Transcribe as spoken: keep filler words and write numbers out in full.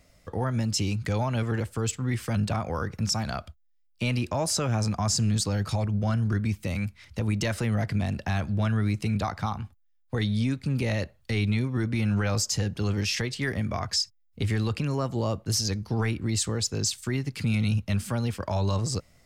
or a mentee, go on over to first ruby friend dot org and sign up. Andy also has an awesome newsletter called One Ruby Thing that we definitely recommend at one ruby thing dot com, where you can get a new Ruby and Rails tip delivered straight to your inbox. If you're looking to level up, this is a great resource that is free to the community and friendly for all levels